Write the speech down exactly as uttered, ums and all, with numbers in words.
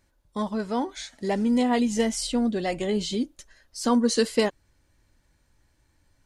En revanche, la minéralisation de la greigite semble se faire